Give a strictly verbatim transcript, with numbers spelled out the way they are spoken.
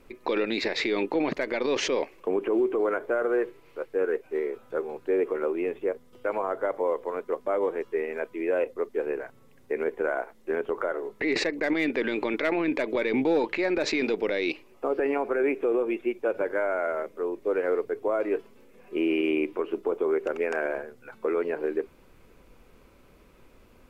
Colonización. ¿Cómo está, Cardoso? Con mucho gusto, buenas tardes. Un placer este, estar con ustedes, con la audiencia. Estamos acá por, por nuestros pagos este, en actividades propias de la de nuestra de nuestro cargo. Exactamente, lo encontramos en Tacuarembó. ¿Qué anda haciendo por ahí? No, teníamos previsto dos visitas acá a productores agropecuarios y por supuesto que también a las colonias del departamento.